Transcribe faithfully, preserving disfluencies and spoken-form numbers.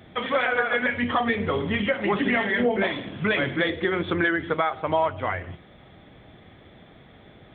Let me come in though. You get me? Give me a warm up. Blake, Blake, give him some lyrics about some hard drive.